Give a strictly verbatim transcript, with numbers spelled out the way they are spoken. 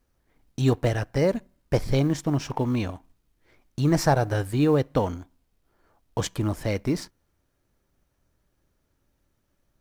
Η οπερατέρ πεθαίνει στο νοσοκομείο. Είναι σαράντα δύο ετών. Ο σκηνοθέτης